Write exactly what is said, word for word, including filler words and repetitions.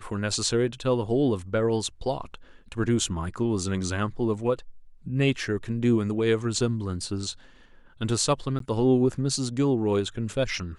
were necessary to tell the whole of Beryl's plot, to produce Michael as an example of what nature can do in the way of resemblances, and to supplement the whole with Missus Gilroy's confession.